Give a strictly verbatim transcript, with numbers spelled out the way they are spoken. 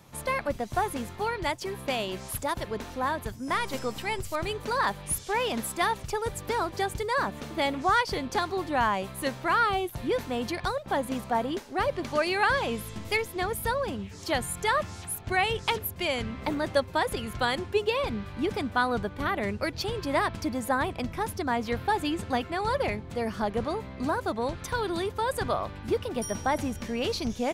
Start with the Fuzzies form that's your fave. Stuff it with clouds of magical transforming fluff. Spray and stuff till it's filled just enough. Then wash and tumble dry. Surprise! You've made your own Fuzzies Buddy right before your eyes. There's no sewing. Just stuff, spray, and spin. And let the Fuzzies fun begin. You can follow the pattern or change it up to design and customize your Fuzzies like no other. They're huggable, lovable, totally fuzzable. You can get the Fuzzies Creation Kit